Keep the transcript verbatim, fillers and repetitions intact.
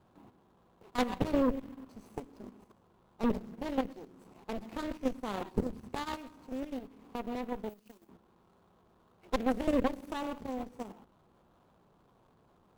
I've been to cities and villages and countryside whose skies to me have never been seen. It was in this solitary cell